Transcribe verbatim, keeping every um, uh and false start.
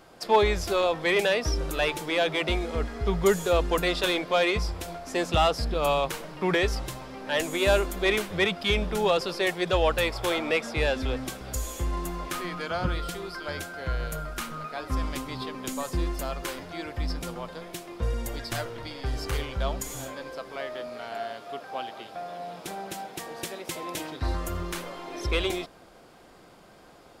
Expo is uh, very nice. Like we are getting uh, two good uh, potential inquiries since last uh, two days, and we are very very keen to associate with the Water Expo in next year as well. See, there are issues like uh, calcium magnesium deposits or the impurities in the water, which have to be scaled down and then supplied in uh, good quality. Basically, scaling issues. Scaling issues.